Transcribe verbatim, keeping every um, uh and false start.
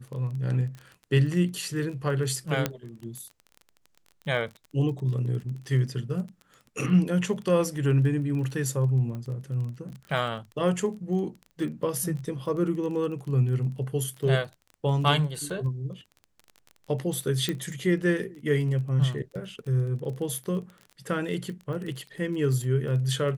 falan. Yani belli kişilerin paylaştıklarını Evet. görebiliyorsun. Evet. Onu kullanıyorum Twitter'da. Yani çok daha az giriyorum. Benim bir yumurta hesabım var zaten orada. Ha. Daha çok bu de- bahsettiğim haber uygulamalarını kullanıyorum. Aposto, Evet. Bundle gibi Hangisi? uygulamalar. Aposto şey Türkiye'de yayın yapan Hı. şeyler. Ee, Aposto bir tane ekip var. Ekip hem yazıyor yani dışarıda